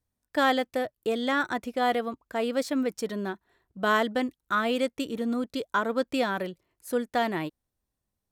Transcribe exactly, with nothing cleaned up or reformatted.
അക്കാലത്ത് എല്ലാ അധികാരവും കൈവശം വച്ചിരുന്ന ബാൽബൻ ആയിരത്തിഇരുന്നൂറ്റിഅറുപത്തിആറിൽ സുൽത്താനായി.